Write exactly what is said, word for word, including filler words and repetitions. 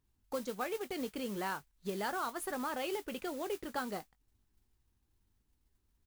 கொஞ்சம் வழி விட்டு நிக்கிறீங்களா? எல்லாரும் அவசரமா ரயில பிடிக்க ஓடிட்டு இருக்காங்க.